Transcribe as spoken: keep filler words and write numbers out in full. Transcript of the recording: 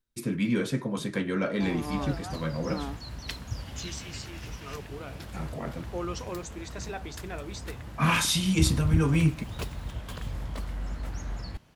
¿Viste el vídeo ese? Cómo se cayó la, el edificio que estaba en obras. Sí, sí, sí, eso es una locura, ¿eh? Tal cual, tal cual. O los, o los turistas en la piscina, ¿lo viste? Ah, sí, ese también lo vi.